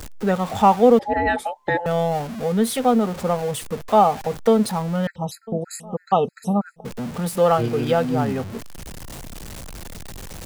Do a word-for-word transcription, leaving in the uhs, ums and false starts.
내가 과거로 돌릴 수 있다면 어느 시간으로 돌아가고 싶을까? 어떤 장면을 다시 보고 싶을까? 이렇게 생각했거든. 그래서 너랑 이거 음. 이야기하려고.